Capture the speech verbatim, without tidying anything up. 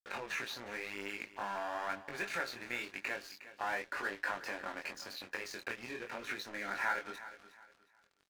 post recently on, it was interesting to me because I create content on a consistent basis, but you did a post recently on how to boost